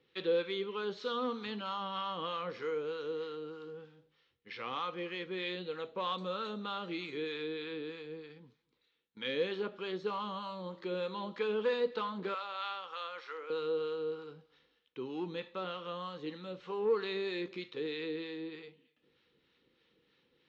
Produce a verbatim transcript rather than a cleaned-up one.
et de vivre sans ménage. J'avais rêvé de ne pas me marier, mais à présent que mon cœur est en gage, tous mes parents, il me faut les quitter.